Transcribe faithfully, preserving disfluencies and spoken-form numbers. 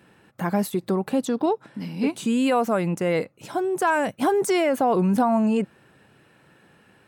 나갈 수 있도록 해주고 네. 뒤이어서 이제 현장 현지에서 음성이